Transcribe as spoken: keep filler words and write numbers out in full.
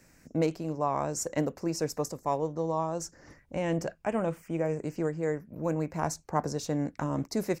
making laws, and the police are supposed to follow the laws. And I don't know if you guys, if you were here when we passed Proposition um, two fifty.